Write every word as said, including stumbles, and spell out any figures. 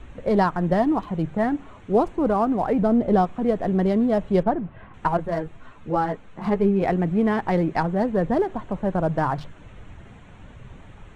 إلى عندان وحريتان وصوران وأيضا إلى قرية المريمية في غرب أعزاز، وهذه المدينة أي أعزاز لا زالت تحت سيطرة داعش.